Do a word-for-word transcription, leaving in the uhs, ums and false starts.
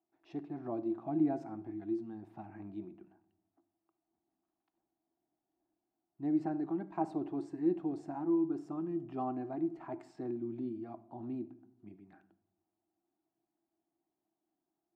شکل رادیکالی از امپریالیسم فرهنگی میدونه. نویسندگان پسا توسعه توسعه رو به سان جانوری تکسلولی یا آمیب میبینن.